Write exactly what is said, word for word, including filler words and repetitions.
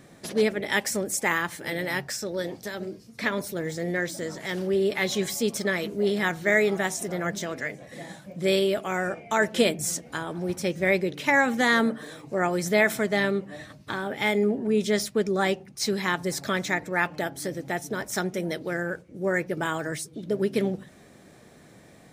We have an excellent staff and an excellent um, counselors and nurses, and we, as you see tonight, we are very invested in our children. They are our kids. Um, we take very good care of them. We're always there for them, uh, and we just would like to have this contract wrapped up so that that's not something that we're worried about or that we can